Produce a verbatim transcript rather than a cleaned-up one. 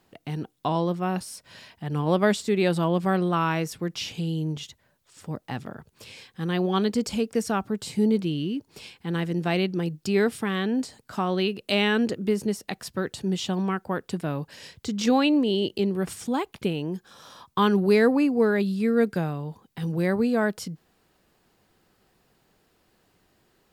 and all of us and all of our studios, all of our lives were changed forever. And I wanted to take this opportunity, and I've invited my dear friend, colleague, and business expert, Michelle Marquardt-Deveau, to join me in reflecting on where we were a year ago and where we are today.